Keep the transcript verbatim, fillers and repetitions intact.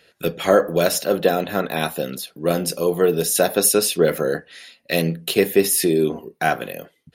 The part west of downtown Athens runs over the Cephissus River and Kifissou Avenue.